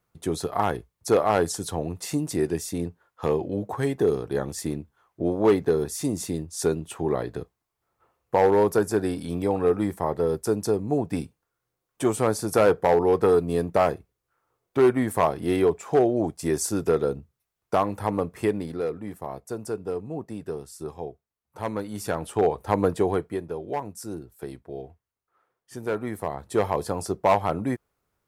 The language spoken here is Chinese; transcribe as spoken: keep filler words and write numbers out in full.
就是爱，这爱是从清洁的心和无亏的良心、无畏的信心生出来的。保罗在这里引用了律法的真正目的，就算是在保罗的年代，对律法也有错误解释的人，当他们偏离了律法真正的目的的时候，他们一想错，他们就会变得妄自菲薄。现在律法就好像是包含律